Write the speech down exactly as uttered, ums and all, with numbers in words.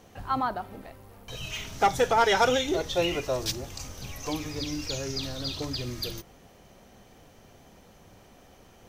आमादा हो गए। कब से तोहार यार हुई? अच्छा ये बताओ भैया कौन सी जमीन का है ये न्यायालय, कौन जमीन का?